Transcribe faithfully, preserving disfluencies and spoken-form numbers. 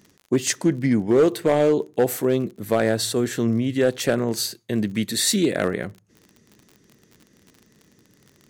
which could be worthwhile offering via social media channels in the B two C area.